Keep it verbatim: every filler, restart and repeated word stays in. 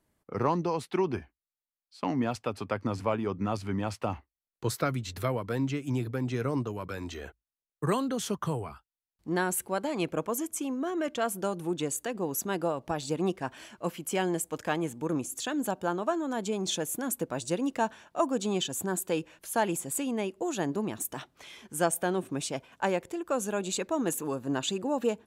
Rondo Ostródy. Są miasta, co tak nazwali od nazwy miasta. Postawić dwa łabędzie i niech będzie rondo łabędzie. Rondo Sokoła. Na składanie propozycji mamy czas do dwudziestego ósmego października. Oficjalne spotkanie z burmistrzem zaplanowano na dzień szesnastego października o godzinie szesnastej w sali sesyjnej Urzędu Miasta. Zastanówmy się, a jak tylko zrodzi się pomysł w naszej głowie,